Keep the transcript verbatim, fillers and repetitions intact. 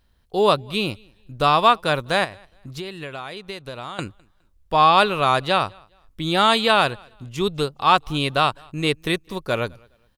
ओह् अग्गें दाह्‌वा करदा ऐ जे लड़ाई दे दुरान पाल राजा पंजाह् ज्हार जुद्ध हाथियें दा नेतृत्व करग।